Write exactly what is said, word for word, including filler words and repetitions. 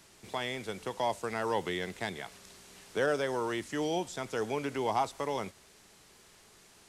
planes and took off for Nairobi in Kenya. There they were refueled, sent their wounded to a hospital, and